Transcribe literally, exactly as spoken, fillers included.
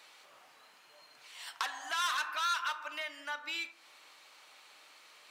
अल्लाह का अपने नबी